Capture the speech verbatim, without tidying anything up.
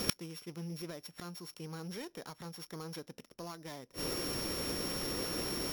что если вы надеваете французские манжеты, а французская манжета предполагает